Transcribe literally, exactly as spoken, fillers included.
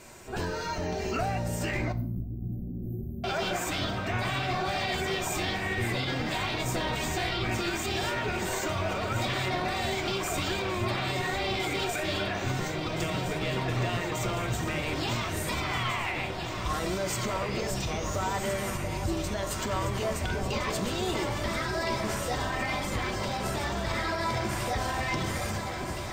Let's sing. Let's sing dinosaurs. Sing dinosaurs. Sing to sing dinosaurs. Dino lazy sing. Dino lazy sing. Don't forget the dinosaur's name. Yes, sir. I'm the strongest head father. Who's the strongest? It's me. Allosaurus.